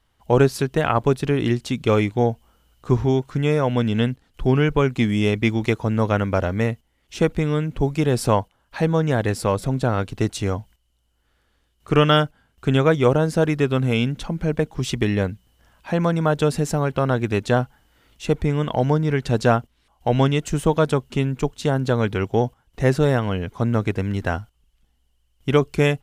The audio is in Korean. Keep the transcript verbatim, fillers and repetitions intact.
어렸을 때 아버지를 일찍 여의고 그 후 그녀의 어머니는 돈을 벌기 위해 미국에 건너가는 바람에 셰핑은 독일에서 할머니 아래서 성장하게 되지요. 그러나 그녀가 열한 살이 되던 해인 천팔백구십일 년 할머니마저 세상을 떠나게 되자 셰핑은 어머니를 찾아 어머니의 주소가 적힌 쪽지 한 장을 들고 대서양을 건너게 됩니다. 이렇게